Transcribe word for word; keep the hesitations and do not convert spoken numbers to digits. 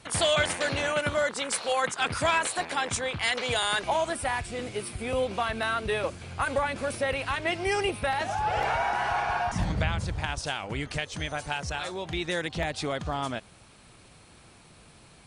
Source for new and emerging sports across the country and beyond. All this action is fueled by Mountain Dew. I'm Brian Corsetti. I'm at MuniFest. I'm about to pass out. Will you catch me if I pass out? I will be there to catch you, I promise.